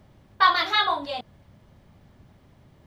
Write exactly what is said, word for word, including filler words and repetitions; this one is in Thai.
ประมาณห้าโมงเย็น